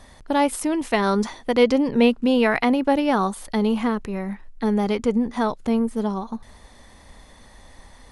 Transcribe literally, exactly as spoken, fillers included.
But I soon found that it didn't make me or anybody else any happier, and that it didn't help things at all.